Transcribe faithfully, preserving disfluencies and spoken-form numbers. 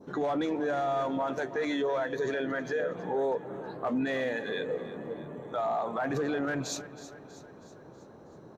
warning मान सकते हैं कि जो एंटी सोशल एलिमेंट्स है वो अपने एंटी सोशल एलिमेंट्स